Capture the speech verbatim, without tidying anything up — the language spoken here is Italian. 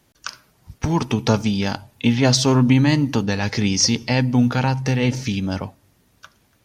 Pur tuttavia, il riassorbimento della crisi ebbe un carattere effimero.